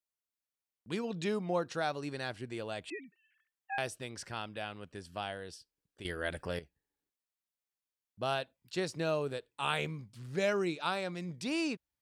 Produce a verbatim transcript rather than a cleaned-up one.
We will do more travel even after the election as things calm down with this virus, theoretically. But just know that I'm very, I am indeed